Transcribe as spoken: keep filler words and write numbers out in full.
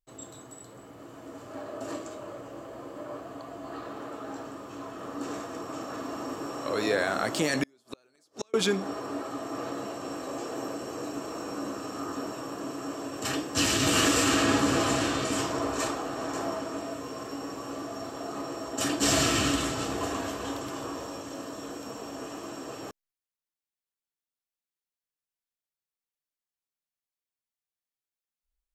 Oh yeah, I can't do this without an explosion.